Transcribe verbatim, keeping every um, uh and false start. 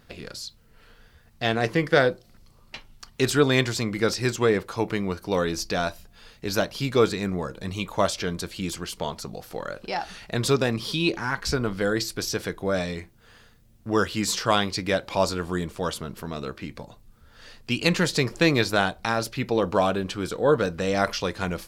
he is. And I think that it's really interesting because his way of coping with Gloria's death is that he goes inward and he questions if he's responsible for it. Yeah. And so then he acts in a very specific way where he's trying to get positive reinforcement from other people. The interesting thing is that as people are brought into his orbit, they actually kind of